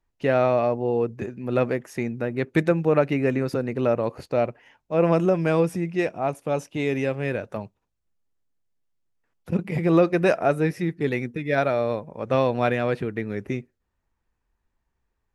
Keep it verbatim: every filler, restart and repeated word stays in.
क्या वो दि- मतलब एक सीन था कि पीतमपुरा की गलियों से निकला रॉक स्टार, और मतलब मैं उसी के आसपास के एरिया में रहता हूँ। तो क्या लोग कहते अजीब सी फीलिंग थी कि यार, आओ, बताओ हमारे यहाँ पे शूटिंग हुई थी।